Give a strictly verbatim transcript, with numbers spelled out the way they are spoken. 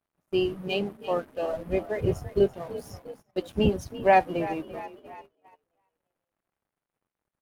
The name for the river is Plutonus, which means gravelly river.